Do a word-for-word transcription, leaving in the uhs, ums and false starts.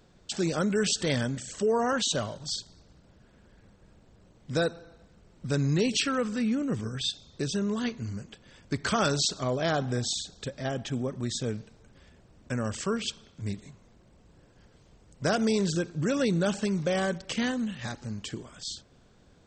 actually understand for ourselves that the nature of the universe is enlightenment. Because, I'll add this to add to what we said in our first meeting, that means that really nothing bad can happen to us.